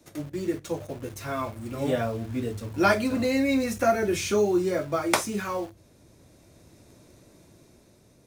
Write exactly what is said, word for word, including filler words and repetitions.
will be the talk of the town, you know? Yeah, will be the talk of like, the town. Like, even they even started the show, yeah, but you see how